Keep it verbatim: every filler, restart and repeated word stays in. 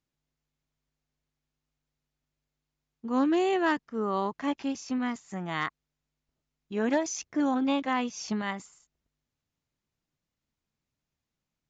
ご迷惑をおかけしますが、よろしくお願いします。